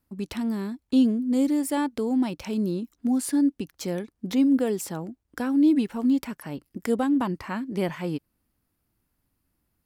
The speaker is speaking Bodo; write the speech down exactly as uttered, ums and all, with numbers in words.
बिथाङा इं नैरोजा द' मायथाइनि म'शन पिक्चार ड्रीमगार्ल्सआव गावनि बिफावनि थाखाय गोबां बान्था देरहायो।